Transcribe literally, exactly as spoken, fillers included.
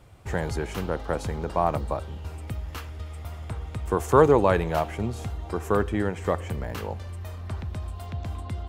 transition by pressing the bottom button. For further lighting options, refer to your instruction manual.